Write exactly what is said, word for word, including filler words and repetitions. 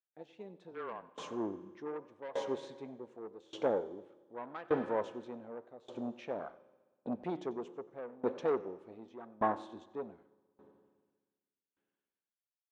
As she entered her aunt's room, George Voss was sitting before the stove, while Madame Voss was in her accustomed chair, and Peter was preparing the table for his young master's dinner.